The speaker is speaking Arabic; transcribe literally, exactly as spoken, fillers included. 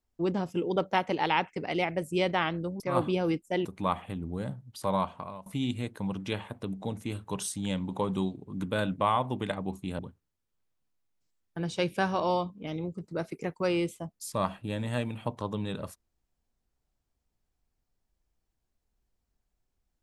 ودها في الأوضة بتاعت الألعاب تبقى لعبة زيادة عندهم يلعبوا صح، بيها ويتسلوا. تطلع حلوة بصراحة. في هيك مرجح حتى بكون فيها كرسيين بقعدوا قبال بعض وبيلعبوا فيها. أنا شايفاها اه يعني ممكن تبقى فكرة كويسة. صح، يعني هاي بنحطها ضمن الأفكار.